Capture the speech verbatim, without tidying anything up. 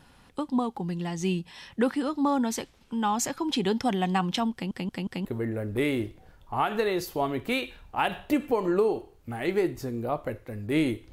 ước mơ của mình là gì. Đôi khi ước mơ nó sẽ nó sẽ không chỉ đơn thuần là nằm trong cánh cánh cánh cánh. వెళ్ళండి ఆంజనేయ స్వామికి అరటిపండ్లు నైవేద్యంగా పెట్టండి.